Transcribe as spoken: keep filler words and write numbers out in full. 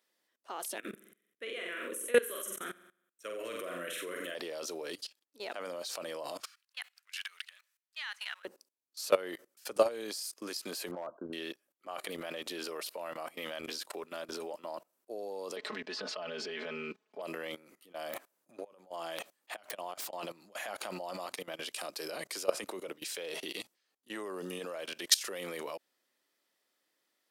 past him. But yeah, no, it was, it was lots of fun. So it wasn't glamorous, working eighty hours a week, yep. having the most funny laugh. Yeah. Would you do it again? Yeah, I think I would. So for those listeners who might be marketing managers or aspiring marketing managers, coordinators or whatnot, or they could be business owners even wondering, you know, what am I, how can I find them, how come my marketing manager can't do that? Because I think we've got to be fair here. You were remunerated extremely well.